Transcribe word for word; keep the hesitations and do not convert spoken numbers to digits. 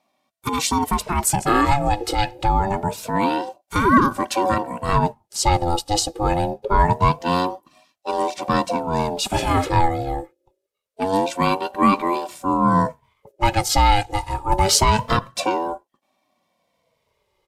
Actually, the first part says I would take door number three. Oh, for two hundred. I would say the most disappointing part of that game, you lose Javonte Williams for the entire year. You lose Randy Gregory for, I could say, when they say up to